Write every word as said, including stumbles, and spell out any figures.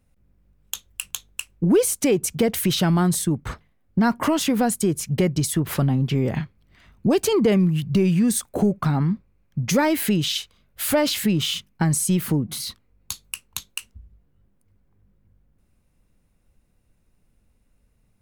Which state get fisherman soup? Na Cross River State get the soup for Nigeria. Wetin dem dey use cook am? Dry fish, fresh fish and seafoods.